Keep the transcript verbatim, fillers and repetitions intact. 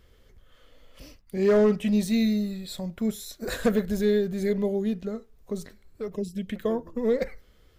Et en Tunisie, ils sont tous avec des, des hémorroïdes, là, à cause, à cause du piquant. Ouais.